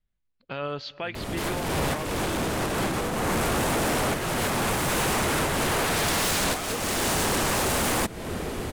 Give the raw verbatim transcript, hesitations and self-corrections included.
Uh, Spike Spiegel.